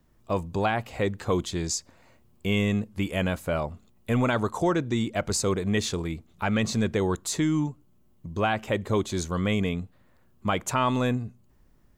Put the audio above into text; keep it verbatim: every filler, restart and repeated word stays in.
of black head coaches in the N F L. And when I recorded the episode initially, I mentioned that there were two black head coaches remaining, Mike Tomlin